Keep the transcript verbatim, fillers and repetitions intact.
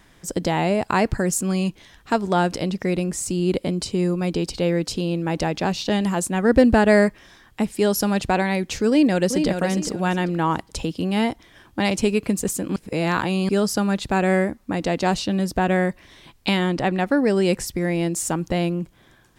a day. I personally have loved integrating seed into my day-to-day routine. My digestion has never been better. I feel so much better, and I truly notice really a difference notice, when I'm not taking it. When I take it consistently, yeah, I feel so much better. My digestion is better, and I've never really experienced something